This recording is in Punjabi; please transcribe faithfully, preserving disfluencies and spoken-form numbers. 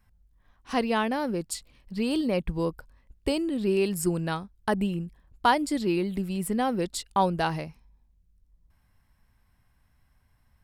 ਹਰਿਆਣਾ ਵਿੱਚ ਰੇਲ ਨੈੱਟਵਰਕ ਤਿੰਨ ਰੇਲ ਜ਼ੋਨਾਂ ਅਧੀਨ ਪੰਜ ਰੇਲ ਡਿਵੀਜ਼ਨਾਂ ਵਿੱਚ ਆਉਂਦਾ ਹੈ।